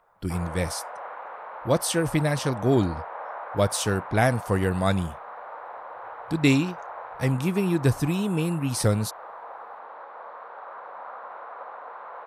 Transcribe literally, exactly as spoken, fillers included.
to invest. What's your financial goal? What's your plan for your money? Today, I'm giving you the three main reasons